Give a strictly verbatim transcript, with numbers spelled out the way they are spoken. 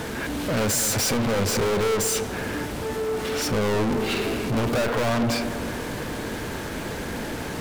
as simple as it is. So no background,